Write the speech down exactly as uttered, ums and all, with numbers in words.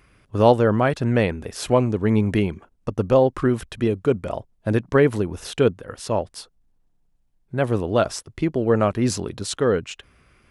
With all their might and main they swung the ringing beam, but the bell proved to be a good bell, and it bravely withstood their assaults. Nevertheless, the people were not easily discouraged.